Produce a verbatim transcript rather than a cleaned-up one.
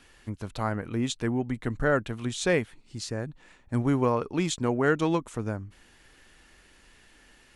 length of time at least, they will be comparatively safe, he said, and we will at least know where to look for them.